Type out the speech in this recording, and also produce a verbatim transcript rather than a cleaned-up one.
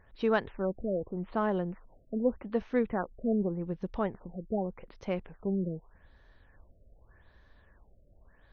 She went for a plate in silence, and lifted the fruit out tenderly with the points of her delicate taper fingers.